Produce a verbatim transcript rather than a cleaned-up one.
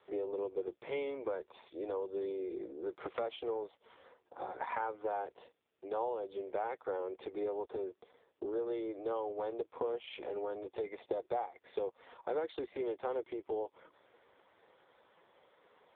me a little bit of pain, but, you know, the, the professionals uh, have that knowledge and background to be able to really know when to push and when to take a step back. So I've actually seen a ton of people